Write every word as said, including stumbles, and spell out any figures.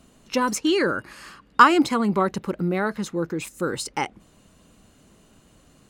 jobs here. I am telling Bart to put America's workers first at